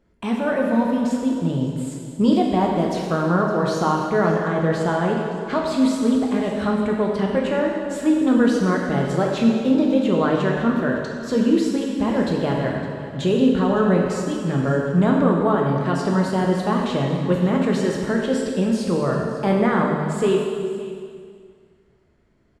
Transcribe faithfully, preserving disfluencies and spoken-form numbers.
Ever-evolving sleep needs. Need a bed that's firmer or softer on either side? Helps you sleep at a comfortable temperature? Sleep Number Smart Beds let you individualize your comfort, so you sleep better together. J D Power ranked Sleep Number number one in customer satisfaction with mattresses purchased in-store. And now, save